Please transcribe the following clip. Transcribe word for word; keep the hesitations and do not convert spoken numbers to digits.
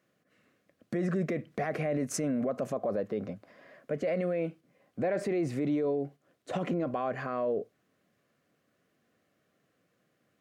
basically get backhanded saying, what the fuck was I thinking? But yeah, anyway, that was today's video, talking about how